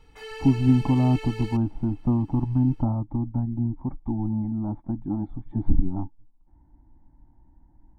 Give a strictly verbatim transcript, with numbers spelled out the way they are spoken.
Fu svincolato dopo essere stato tormentato dagli infortuni la stagione successiva.